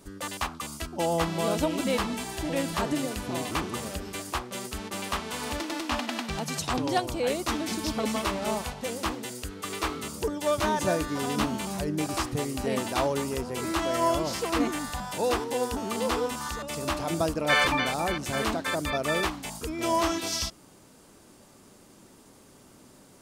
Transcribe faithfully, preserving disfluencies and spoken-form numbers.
여성분의 링크를 받으면서 아주 점잖게 춤을 추고 계시네요. 인살기 갈매기 스텝인데 네. 나올 예정일 거예요. 네. 지금 단발 들어갔습니다. 이사의 짝단발을